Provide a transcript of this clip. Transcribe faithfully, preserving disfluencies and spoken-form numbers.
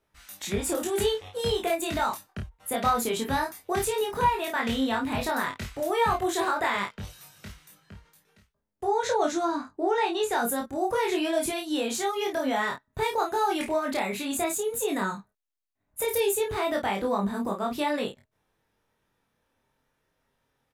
直球出击，一杆进洞。在暴雪时分，我请你快点把林一阳抬上来，不要不识好歹。不是我说，吴磊你小子不愧是娱乐圈野生运动员，拍广告也不忘展示一下新技能。在最新拍的百度网盘广告片里，